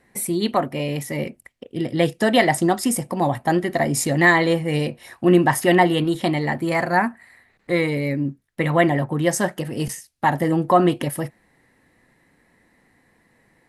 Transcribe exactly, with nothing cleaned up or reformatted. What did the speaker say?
Sí, porque es, eh, la historia, la sinopsis es como bastante tradicional, es de una invasión alienígena en la Tierra. Eh, pero bueno, lo curioso es que es parte de un cómic que fue